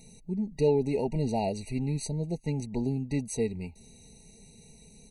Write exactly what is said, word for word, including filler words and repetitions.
Wouldn't Dilworthy open his eyes if he knew some of the things Balloon did say to me?